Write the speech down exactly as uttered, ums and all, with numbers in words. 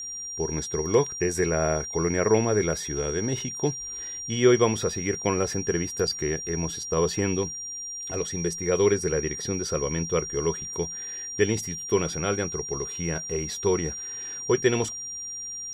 por nuestro blog desde la Colonia Roma de la Ciudad de México. Y hoy vamos a seguir con las entrevistas que hemos estado haciendo a los investigadores de la Dirección de Salvamento Arqueológico del Instituto Nacional de Antropología e Historia. Hoy tenemos